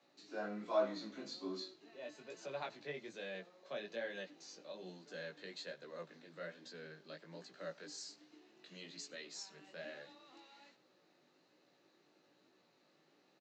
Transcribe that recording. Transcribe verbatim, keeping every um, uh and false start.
Um, values and principles. Yeah, so the, so the Happy Pig is a quite a derelict old uh, pig shed that we're hoping to convert into like a multi-purpose community space with uh,